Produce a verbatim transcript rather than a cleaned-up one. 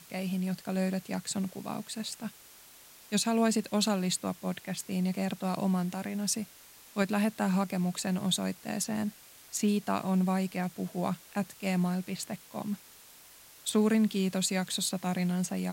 vinkkeihin, jotka löydät jakson kuvauksesta. Jos haluaisit osallistua podcastiin ja kertoa oman tarinasi, voit lähettää hakemuksen osoitteeseen siitä on vaikea puhua at gmail piste com. Suurin kiitos jaksossa tarinansa